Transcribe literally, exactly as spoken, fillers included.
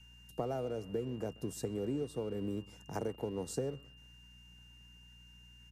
palabras, venga tu señorío sobre mí, a reconocer